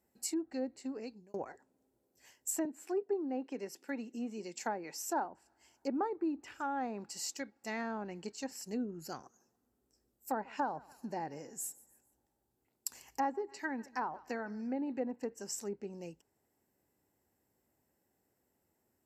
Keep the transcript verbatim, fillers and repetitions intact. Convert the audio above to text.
too good to ignore. Since sleeping naked is pretty easy to try yourself, it might be time to strip down and get your snooze on. For health, that is. As it turns out, there are many benefits of sleeping naked.